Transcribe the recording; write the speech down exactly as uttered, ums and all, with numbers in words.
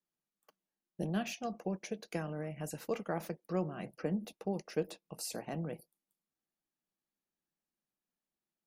The National Portrait Gallery has a photographic bromide print portrait of Sir Henry.